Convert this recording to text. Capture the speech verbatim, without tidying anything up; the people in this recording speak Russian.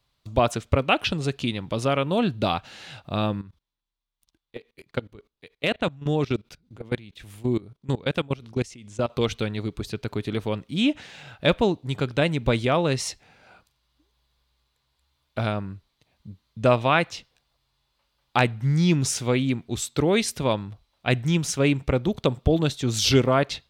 бац, и в продакшн закинем, базара ноль, да. Эм, как бы это может говорить в... Ну, это может гласить за то, что они выпустят такой телефон. И Apple никогда не боялась эм, давать одним своим устройством, одним своим продуктом полностью сжирать